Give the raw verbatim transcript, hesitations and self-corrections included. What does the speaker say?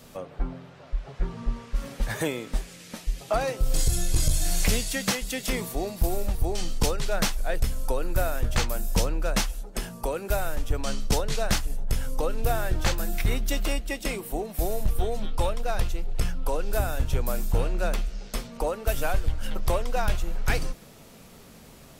Hey, ay, chichi chichi chi, boom boom boom, gone ganje, ay, gone ganje man, gone ganje, gone ganje man, gone ganje, gone ganje man, chichi chichi chi, boom boom boom, gone ganje, gone ganje man, gone ganje, gone ganje, gone ganje, ay.